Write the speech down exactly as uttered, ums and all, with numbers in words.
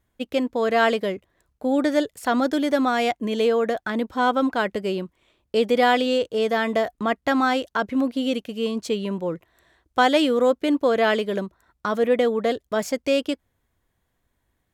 American പോരാളികൾ കൂടുതൽ സമതുലിതമായ നിലയോട് അനുഭാവം കാട്ടുകയും എതിരാളിയെ ഏതാണ്ട് മട്ടമായി അഭിമുഖീകരിക്കുകയും ചെയ്യുമ്പോൾ, പല യൂറോപ്യൻ പോരാളികളും അവരുടെ ഉടൽ വശത്തേക്ക്